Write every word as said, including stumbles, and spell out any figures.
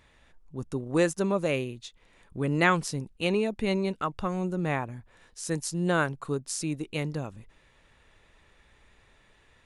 with the wisdom of age, renouncing any opinion upon the matter, since none could see the end of it.